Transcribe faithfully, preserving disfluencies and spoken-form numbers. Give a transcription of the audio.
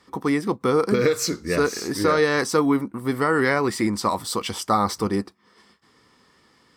a couple of years ago, Burton. Burton, yes. So, so yeah. yeah, so we've, we've very rarely seen sort of such a star-studded